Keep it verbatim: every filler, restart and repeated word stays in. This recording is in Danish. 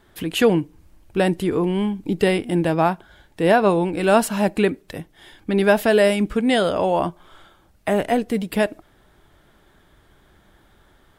fleksion blandt de unge i dag, end der var, da jeg var ung. Eller også har jeg glemt det. Men i hvert fald er jeg imponeret over alt det, de kan.